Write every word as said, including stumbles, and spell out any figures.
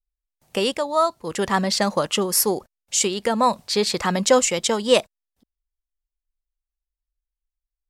给一个窝补助他们生活住宿，许一个梦支持他们就学就业。